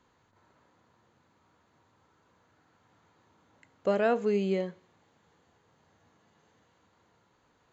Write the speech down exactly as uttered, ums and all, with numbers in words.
паровые